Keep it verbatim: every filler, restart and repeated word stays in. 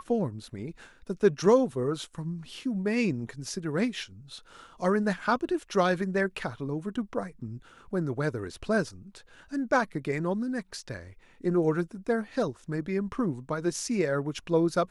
informs me that the drovers, from humane considerations, are in the habit of driving their cattle over to Brighton when the weather is pleasant, and back again on the next day, in order that their health may be improved by the sea air which blows up